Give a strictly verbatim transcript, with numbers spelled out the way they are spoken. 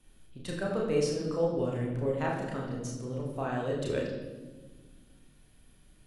He took up a basin of cold water and poured half the contents of the little phial into it.